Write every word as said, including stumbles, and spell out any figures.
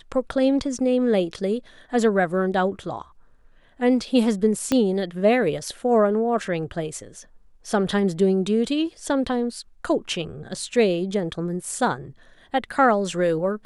proclaimed his name lately as a reverend outlaw, and he has been seen at various foreign watering places, sometimes doing duty, sometimes coaching a stray gentleman's son at Carlsruhe or